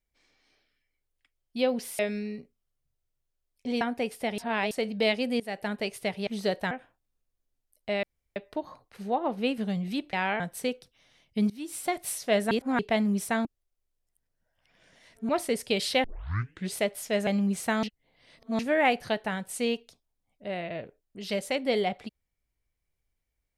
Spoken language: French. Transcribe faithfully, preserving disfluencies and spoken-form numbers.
Il y a aussi euh, les attentes extérieures, se libérer des attentes extérieures plus de temps euh, pour pouvoir vivre une vie plus authentique, une vie satisfaisante et épanouissante. Moi, c'est ce que je cherche, plus satisfaisant, épanouissant. Moi, je veux être authentique. Euh, j'essaie de l'appliquer